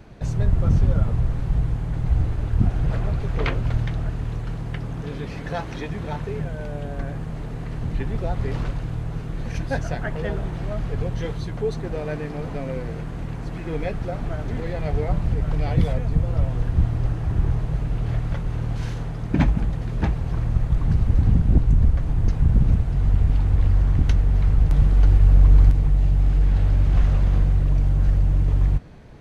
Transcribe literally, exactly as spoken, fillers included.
La semaine passée, j'ai dû gratter. Euh, j'ai dû gratter. C'est ça. À quel endroit? Et donc je suppose que dans, la, dans le speedomètre, là, bah, il doit y en avoir et qu'on arrive à du mal à avoir.